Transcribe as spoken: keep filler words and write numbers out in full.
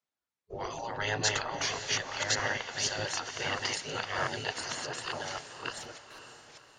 While the Rams coach ship carrier episode of Fantasy Island is enough.